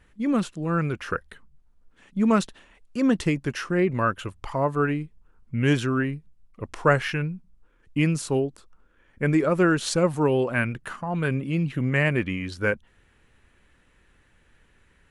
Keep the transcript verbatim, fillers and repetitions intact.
you must learn the trick. You must imitate the trademarks of poverty, misery, oppression, insult, and the other several and common inhumanities that